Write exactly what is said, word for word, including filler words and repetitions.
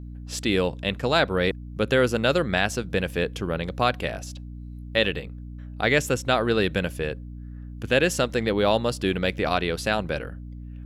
steal, and collaborate, but there is another massive benefit to running a podcast. Editing. I guess that's not really a benefit, but that is something that we all must do to make the audio sound better.